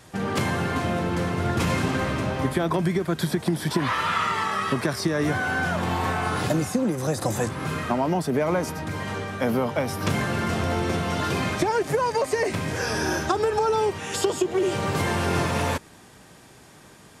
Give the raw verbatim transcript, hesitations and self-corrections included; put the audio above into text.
Et puis un grand big up à tous ceux qui me soutiennent, au quartier ailleurs. Ah mais c'est où l'Everest en fait? Normalement c'est vers l'est. Everest. J'arrive plus à avancer. Amène-moi là-haut, je t'en supplie.